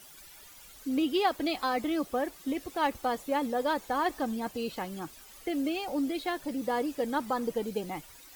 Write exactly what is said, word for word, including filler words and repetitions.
मिगी अपने आर्डरें उप्पर फ्लिपकार्ट पासेआ लगातार कमियां पेश आइयां ते में उं'दे शा खरीदारी करना बंद करी देना ऐ।